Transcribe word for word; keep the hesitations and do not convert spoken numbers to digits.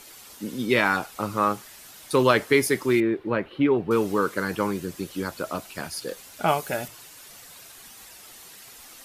Yeah, uh-huh. So, like, basically, like, heal will work, and I don't even think you have to upcast it. Oh, okay.